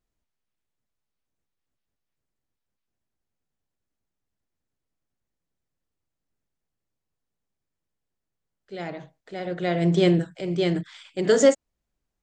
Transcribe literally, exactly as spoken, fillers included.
Claro, claro, claro, entiendo, entiendo. Entonces,